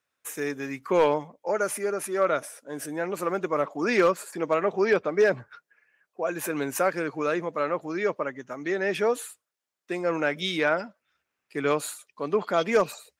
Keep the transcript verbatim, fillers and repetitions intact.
se dedicó horas y horas y horas a enseñar no solamente para judíos, sino para no judíos también. ¿Cuál es el mensaje del judaísmo para no judíos? Para que también ellos tengan una guía que los conduzca a Dios.